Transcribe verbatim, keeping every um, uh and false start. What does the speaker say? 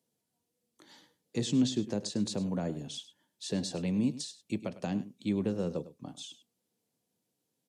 És una ciutat sense muralles, sense límits i per tant lliure de dogmes.